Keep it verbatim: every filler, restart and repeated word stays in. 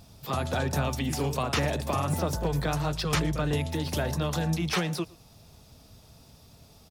Fragt Alter, wieso war der Advanced? Das Bunker hat schon überlegt, dich gleich noch in die Train zu